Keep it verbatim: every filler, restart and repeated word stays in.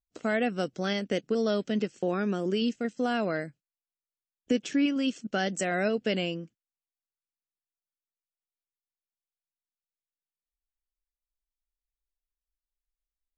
part of a plant that will open to form a leaf or flower. The tree leaf buds are opening.